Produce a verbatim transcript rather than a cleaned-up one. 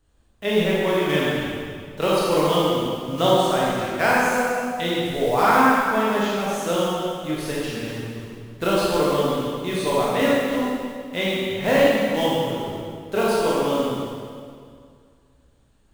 Em recolhimento, transformando não sair de casa em voar com a imaginação e o sentimento, transformando isolamento em reencontro, transformando